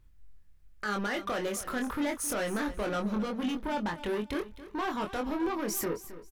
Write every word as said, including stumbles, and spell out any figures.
আমাৰ কলেজখন খোলাত ছয় মাহ পলম হ'ব বুলি পোৱা বাতৰিটোত মই হতভম্ব হৈছোঁ।